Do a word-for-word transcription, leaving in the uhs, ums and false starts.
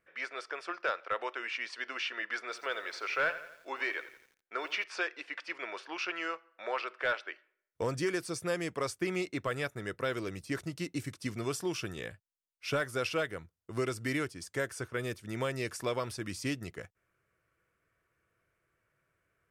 Бизнес-консультант, работающий с ведущими бизнесменами США, уверен, научиться эффективному слушанию может каждый. Он делится с нами простыми и понятными правилами техники эффективного слушания. Шаг за шагом вы разберетесь, как сохранять внимание к словам собеседника,